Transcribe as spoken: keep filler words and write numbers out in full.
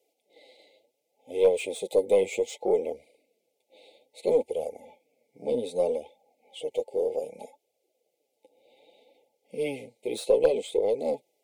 Я учился тогда еще в школе. Скажу прямо, мы не знали, что такое война. И представляли, что война